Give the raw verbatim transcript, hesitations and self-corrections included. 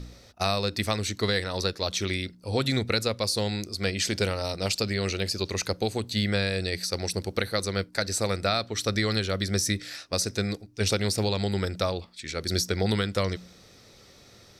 ale tí fanúšikovia ich naozaj tlačili. Hodinu pred zápasom sme išli teda na, na štadión, že nech si to troška pofotíme, nech sa možno poprechádzame, kade sa len dá po štadióne, že aby sme si, vlastne ten, ten štadión sa volá Monumental, čiže aby sme si ten monumentálny